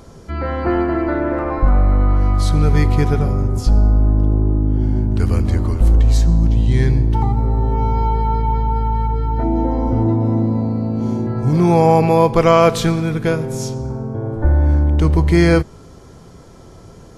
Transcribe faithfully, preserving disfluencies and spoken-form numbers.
Su una vecchia terrazza davanti al golfo di Sorrento, un uomo abbraccia una ragazza dopo che